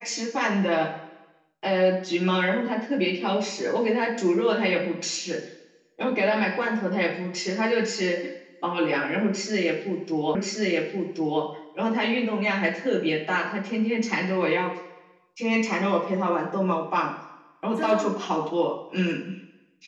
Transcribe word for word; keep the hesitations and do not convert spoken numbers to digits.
吃饭的呃橘猫，然后它特别挑食，我给它煮肉它也不吃，然后给它买罐头它也不吃，它就吃猫粮，然后吃的也不多，吃的也不多，然后它运动量还特别大，它天天缠着我要，天天缠着我陪它玩逗猫棒，然后到处跑步，嗯。